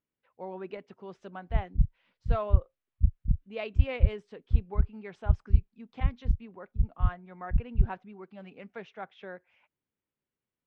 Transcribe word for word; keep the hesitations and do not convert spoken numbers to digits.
or when we get to close to month end. So the idea is to keep working yourselves, because you, you can't just be working on your marketing. You have to be working on the infrastructure